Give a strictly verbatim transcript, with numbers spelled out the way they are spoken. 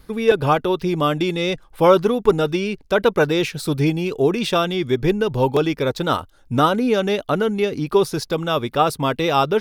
પૂર્વીય ઘાટોથી માંડીને ફળદ્રુપ નદી તટપ્રદેશ સુધીની ઓડિશાની વિભિન્ન ભૌગોલિક રચના નાની અને અનન્ય ઇકોસિસ્ટમના વિકાસ માટે આદર્શ